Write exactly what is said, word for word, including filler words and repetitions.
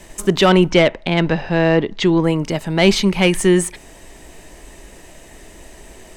The Johnny Depp Amber Heard dueling defamation cases.